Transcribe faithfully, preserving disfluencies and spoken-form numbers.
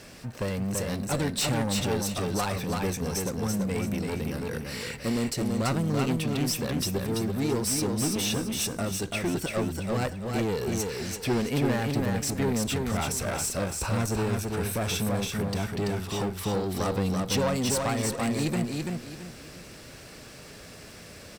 things and, and other and challenges, challenges of life and business that one may be living under, and then to lovingly introduce them to the very real solutions of the truth of what is through an interactive and experiential process of positive, professional, productive, hopeful, loving, joy-inspired, and even even